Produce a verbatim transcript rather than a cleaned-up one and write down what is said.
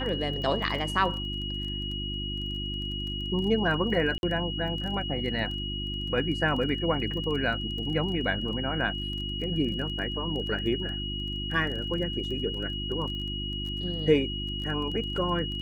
rồi về mình đổi lại là xong. Nhưng mà vấn đề là tôi đang đang thắc mắc này vậy nè. Bởi vì sao? Bởi vì cái quan điểm của tôi là cũng giống như bạn vừa mới nói là cái gì nó phải có, một là hiếm nè, hai là nó có giá trị sử dụng nè, đúng không? Ừ. Thì thằng Bitcoin